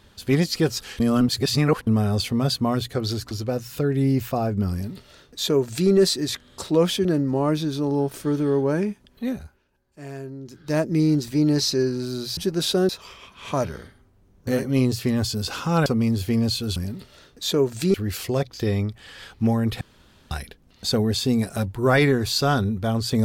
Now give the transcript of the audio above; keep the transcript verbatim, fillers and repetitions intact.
Venus gets, Neil, gets miles from us. Mars covers us close about thirty-five million. So Venus is closer and Mars is a little further away? Yeah. And that means Venus is to the sun hotter. Right? It means Venus is hotter. So it means Venus is in. So Venus is reflecting more intense light. So we're seeing a brighter sun bouncing